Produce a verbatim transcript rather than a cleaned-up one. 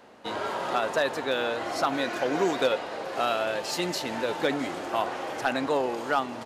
呃，在这个上面投入的呃辛勤的耕耘啊，才能够让